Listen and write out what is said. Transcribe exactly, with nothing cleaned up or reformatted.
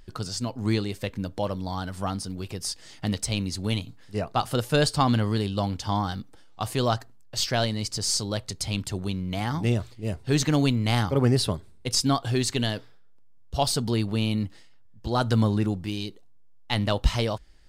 because it's not really affecting the bottom line of runs and wickets and the team is winning. Yeah. But for the first time in a really long time, I feel like Australia needs to select a team to win now. Yeah, yeah. Who's going to win now? Got to win this one. It's not who's going to possibly win, blood them a little bit, and they'll pay off.